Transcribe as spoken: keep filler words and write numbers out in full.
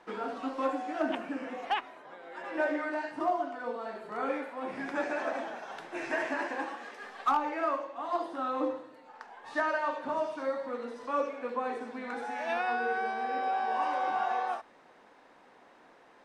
That's the fucking good. I didn't know you were that tall in real life, bro. You're fucking. Ah, uh, yo, also, shout out Culture for the smoking devices we were seeing earlier today.